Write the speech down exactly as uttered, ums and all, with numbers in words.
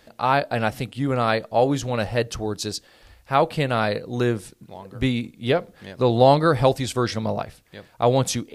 I and I think you and I always want to head towards this. How can I live longer? Be yep, yep. the longer, healthiest version of my life? Yep. I want to